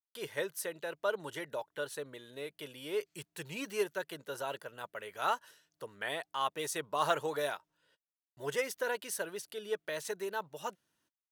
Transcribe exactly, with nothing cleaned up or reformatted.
कि health centre पर मुझे डॉक्टर से मिलने के लिए इतनी देर तक इंतज़ार करना पड़ेगा तो मैं आपे से बाहर हो गया। मुझे इस तरह की सर्विस के लिए पैसे देना बहुत